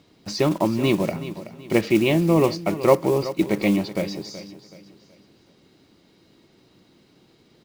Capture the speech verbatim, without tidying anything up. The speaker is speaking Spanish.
omnívora, prefiriendo los artrópodos y pequeños peces.